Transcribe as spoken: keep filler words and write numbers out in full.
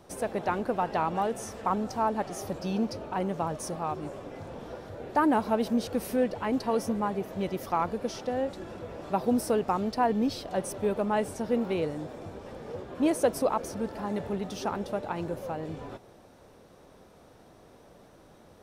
Der Gedanke war damals, Bammental hat es verdient, eine Wahl zu haben. Danach habe ich mich gefühlt eintausend Mal die, mir die Frage gestellt, warum soll Bammental mich als Bürgermeisterin wählen? Mir ist dazu absolut keine politische Antwort eingefallen.